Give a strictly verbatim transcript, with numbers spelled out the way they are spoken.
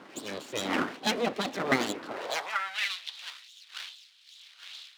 If you put the rain